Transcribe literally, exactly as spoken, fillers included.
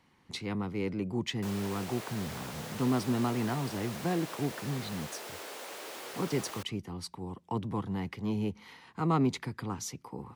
Čia ma viedli k učeniu a k knihám. Doma sme mali naozaj veľkú knižnicu. Otecko čítal skôr odborné knihy a mamička klasiku.